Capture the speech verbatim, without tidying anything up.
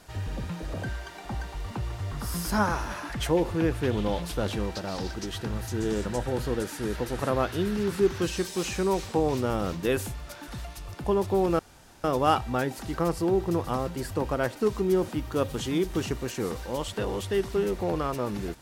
さあ調布 エフエム のスタジオからお送りしてます生放送です。ここからはインディーズプッシュプッシュのコーナーです。このコーナーは毎月数多くのアーティストから一組をピックアップしプッシュプッシュ押して押していくというコーナーなんで